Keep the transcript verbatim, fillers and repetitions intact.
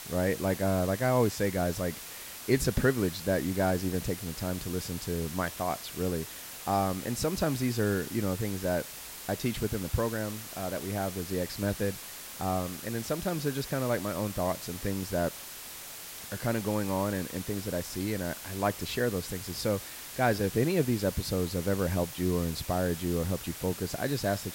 right? Like uh, like I always say, guys, like it's a privilege that you guys even taking the time to listen to my thoughts, really. Um, and sometimes these are, you know, things that I teach within the program uh, that we have, the Z X method. Um, and then sometimes they're just kind of like my own thoughts and things that are kind of going on and, and things that I see, and I, I like to share those things. And so, guys, if any of these episodes have ever helped you or inspired you or helped you focus, I just ask that